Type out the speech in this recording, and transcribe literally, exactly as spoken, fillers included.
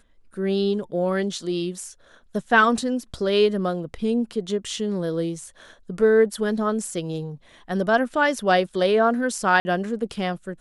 green, orange leaves. The fountains played among the pink Egyptian lilies. The birds went on singing, and the butterfly's wife lay on her side under the camphor